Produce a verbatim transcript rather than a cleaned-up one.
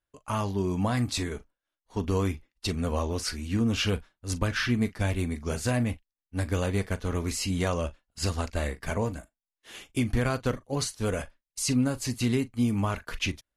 алую мантию, худой, темноволосый юноша с большими карими глазами, на голове которого сияла золотая корона, император Оствера, семнадцатилетний Марк четвёртый,